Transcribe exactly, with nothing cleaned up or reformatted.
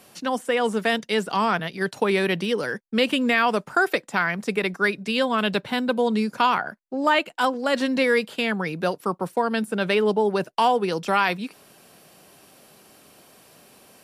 national sales event is on at your Toyota dealer, making now the perfect time to get a great deal on a dependable new car. Like a legendary Camry built for performance and available with all-wheel drive, you can